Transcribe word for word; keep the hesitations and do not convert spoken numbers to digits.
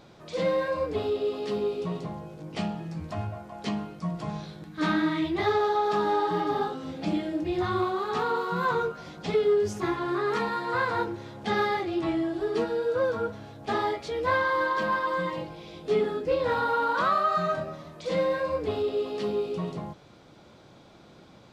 to me. I know you belong to somebody new, but tonight you belong